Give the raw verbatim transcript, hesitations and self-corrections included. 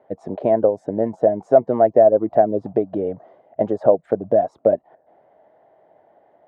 light some candles, some incense, something like that every time there's a big game, and just hope for the best. But